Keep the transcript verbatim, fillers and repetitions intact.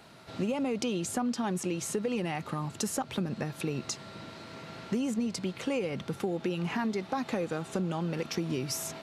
The M O D sometimes lease civilian aircraft to supplement their fleet. These need to be cleared before being handed back over for non-military use.